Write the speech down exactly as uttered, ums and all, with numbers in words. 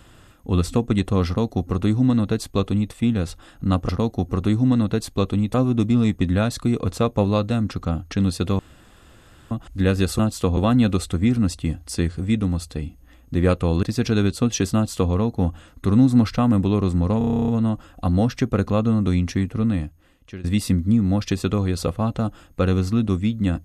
У листопаді того ж року протоігумен отець Платоніт Філяс на року протоігумен отець Платоніт ставив до Білої Підляської отця Павла Демчука, чину святого для з'ясування достовірності цих відомостей. дев'ятого липня тисяча дев'ятсот шістнадцятого року труну з мощами було розмуровано, а мощі перекладено до іншої труни. Через вісім днів мощі святого Йосафата перевезли до Відня